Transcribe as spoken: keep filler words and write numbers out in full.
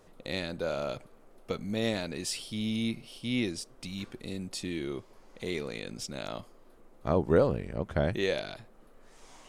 And uh, but man, is he he is deep into aliens now. Oh, really? Okay. Yeah.